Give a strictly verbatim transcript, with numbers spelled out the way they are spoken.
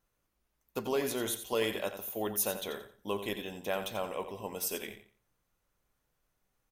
The Blazers played at the Ford Center, located in downtown Oklahoma City.